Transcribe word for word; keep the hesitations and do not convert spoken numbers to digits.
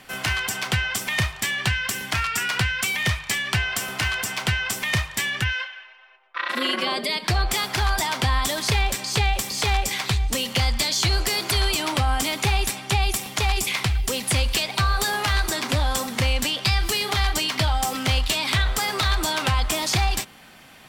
We got that Coca-Cola bottle, shake, shake, shake. We got that sugar, do you wanna taste, taste, taste? We take it all around the globe, baby, everywhere we go. Make it hot with Mama Rocka, shake.